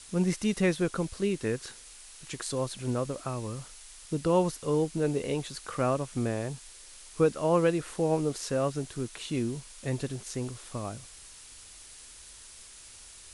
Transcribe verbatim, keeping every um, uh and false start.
When these details were completed, which exhausted another hour, the door was opened and the anxious crowd of men, who had already formed themselves into a queue, entered in single file.